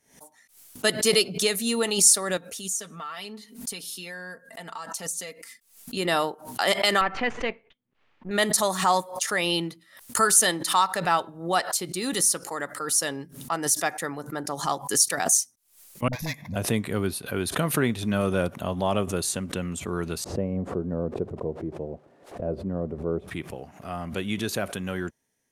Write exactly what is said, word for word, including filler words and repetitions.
But did it give you any sort of peace of mind to hear an autistic, you know, an autistic mental health trained person talk about what to do to support a person on the spectrum with mental health distress? Well, I think I think it was it was comforting to know that a lot of the symptoms were the same for neurotypical people as neurodiverse people. Um, but you just have to know your